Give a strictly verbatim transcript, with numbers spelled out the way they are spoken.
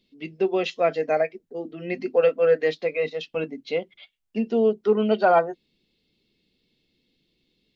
বৃদ্ধ বয়স্ক আছে তারা কিন্তু দুর্নীতি করে করে দেশটাকে শেষ করে দিচ্ছে। কিন্তু তরুণরা যারা আছে